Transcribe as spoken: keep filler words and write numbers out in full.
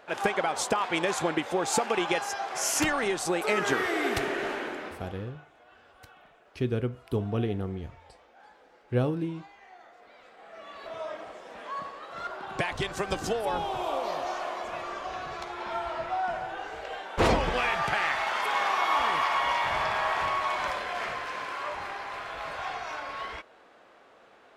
To think about stopping this one before somebody gets seriously injured. فره که داره دنبال اینا میاد. راولی back in from the floor. Boom, impact.